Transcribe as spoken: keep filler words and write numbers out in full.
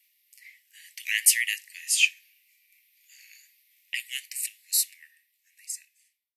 Uh, to answer that question, uh, I want to focus more on myself.